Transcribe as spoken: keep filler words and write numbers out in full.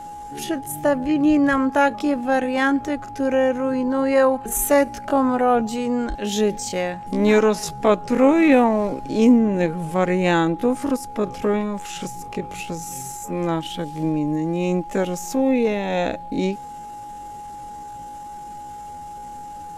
Przedstawili nam takie warianty, które rujnują setkom rodzin życie. Nie rozpatrują innych wariantów, rozpatrują wszystkie przez nasze gminy. Nie interesuje ich